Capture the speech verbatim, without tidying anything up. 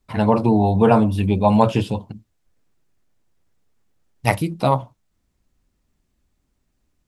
احنا برضو بيراميدز بيبقى ماتش سخن. اكيد طبعا.